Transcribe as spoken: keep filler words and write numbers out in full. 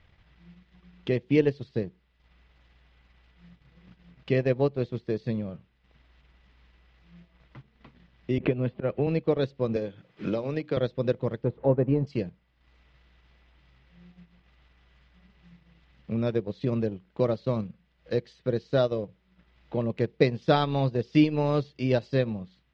Qué fiel es usted. Qué devoto es usted, Señor. Y que nuestro único responder, lo único responder correcto es obediencia. Una devoción del corazón expresado con lo que pensamos, decimos y hacemos.